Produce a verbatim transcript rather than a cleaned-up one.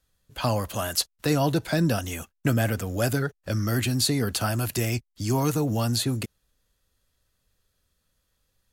Power plants, they all depend on you. No matter the weather, emergency, or time of day, you're the ones who get